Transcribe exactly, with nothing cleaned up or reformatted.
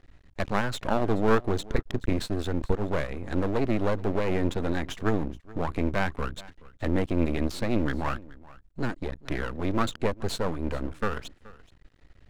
At last all the work was picked to pieces and put away, and the lady led the way into the next room, walking backwards, and making the insane remark, "Not yet, dear, we must get the sewing done first."